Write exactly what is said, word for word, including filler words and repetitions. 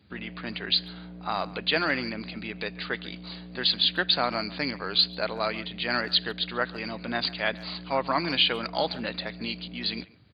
three D printers, uh, but generating them can be a bit tricky. There's some scripts out on Thingiverse that allow you to generate scripts directly in OpenSCAD. However, I'm going to show an alternate technique using